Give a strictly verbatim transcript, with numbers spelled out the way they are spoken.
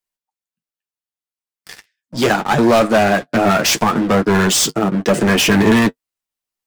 Yeah, I love that uh, Spangenberger's um, definition, and it